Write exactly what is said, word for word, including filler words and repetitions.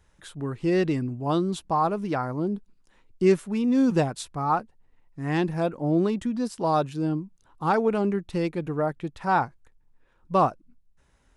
were hid in one spot of the island, if we knew that spot and had only to dislodge them, I would undertake a direct attack. But